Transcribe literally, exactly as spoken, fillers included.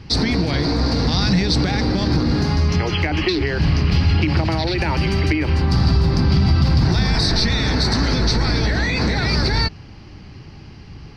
Speedway on his back bumper. You know what you got to do here. Keep coming all the way down. You can beat him. Last chance through the trial.